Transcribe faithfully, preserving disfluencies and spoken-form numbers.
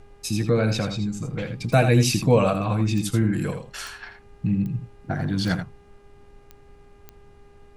奇奇怪怪的小心思，对，就大家一起过了，然后一起出去旅游，嗯，大概就这样。